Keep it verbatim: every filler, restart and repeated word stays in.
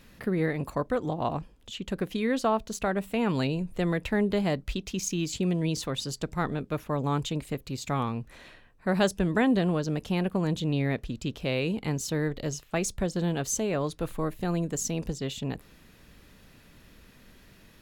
career in corporate law. She took a few years off to start a family, then returned to head P T C's Human Resources Department before launching fifty strong. Her husband, Brendan, was a mechanical engineer at P T K and served as vice president of sales before filling the same position at